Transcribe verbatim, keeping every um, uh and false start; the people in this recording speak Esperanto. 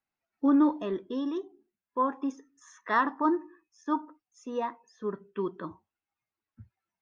Unu el ili portis skarpon sub sia surtuto.